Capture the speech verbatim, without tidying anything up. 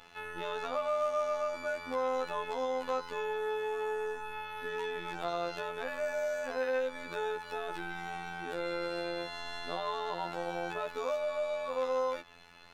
Viens avec moi dans mon bateau. Tu n'as jamais vu de ta vie dans mon bateau.